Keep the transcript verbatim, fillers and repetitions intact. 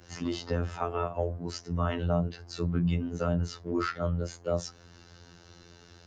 schließt der Pfarrer August Weinland zu Beginn seines Ruhestandes das